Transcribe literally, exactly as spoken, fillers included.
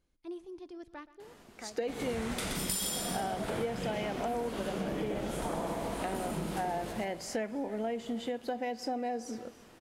Anything to do with Bracknell? Stay tuned. Um, but yes, I am old, but I'm not dead. Um, I've had several relationships. I've had some as